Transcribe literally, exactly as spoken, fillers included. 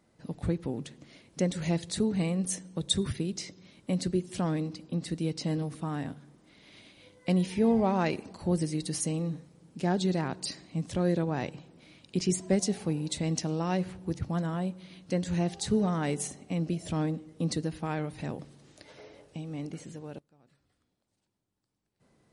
or crippled than to have two hands or two feet and to be thrown into the eternal fire. And if your eye causes you to sin, gouge it out and throw it away. It is better for you to enter life with one eye than to have two eyes and be thrown into the fire of hell. Amen. This is the word of God.